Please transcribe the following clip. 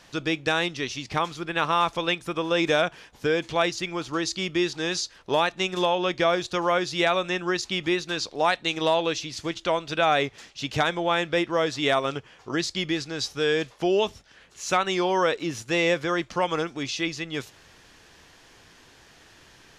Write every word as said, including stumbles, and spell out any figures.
The big danger. She comes within a half a length of the leader. Third placing was Risky Business. Lightning Lola goes to Rosie Allen, then Risky Business. Lightning Lola, she switched on today. She came away and beat Rosie Allen. Risky Business third. Fourth, Sunny Aura is there, very prominent. She's in your